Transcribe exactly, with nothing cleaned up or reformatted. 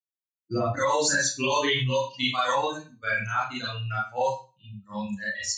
La prosa esplode in lotti di parole, governati da una forte impronta espressiva.